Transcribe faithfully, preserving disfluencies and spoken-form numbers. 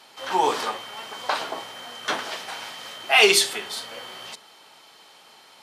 Puta. É isso, filhos.